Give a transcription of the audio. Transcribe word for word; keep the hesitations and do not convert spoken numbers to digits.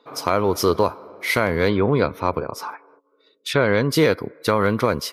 财路自断，善人永远发不了财。劝人戒赌，教人赚钱，